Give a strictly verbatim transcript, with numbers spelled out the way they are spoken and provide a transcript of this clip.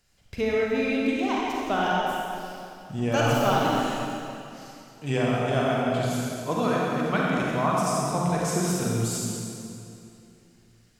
peer-reviewed yet, but yeah. That's fun. Yeah, yeah, just, although it, it might be advanced in complex systems,